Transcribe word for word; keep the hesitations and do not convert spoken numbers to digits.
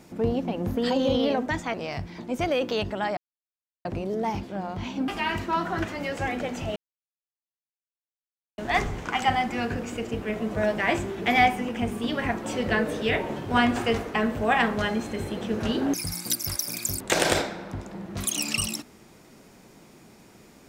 breathing 先。係錄得晒嘢，你知你啲記憶㗎啦，有幾叻啦。Guys, welcome to News or Entertainment. I'm gonna do a quick safety briefing for you guys. And as you can see, we have two guns here. One is the M four and one is the C Q B.